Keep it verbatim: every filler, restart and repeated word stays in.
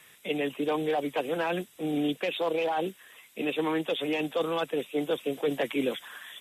en el tirón gravitacional. Mi peso real en ese momento sería en torno a trescientos cincuenta kilos.